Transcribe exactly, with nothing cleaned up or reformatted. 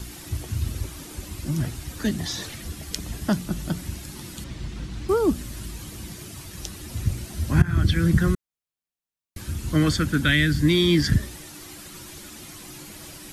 Oh my goodness. Woo! Wow, it's really coming. Almost up to Diane's knees.